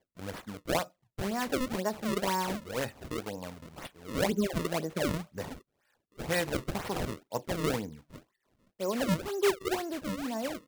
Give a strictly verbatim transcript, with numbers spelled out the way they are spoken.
안녕하십니까? 안녕하세요. 반갑습니다. 네, 새해 복 많이 받으세요. 많이 받으세요. 네. 새해 복 팍 쏘세요. 어떤 내용입니까? 네, 오늘은 생기 트렌드 중에 하나인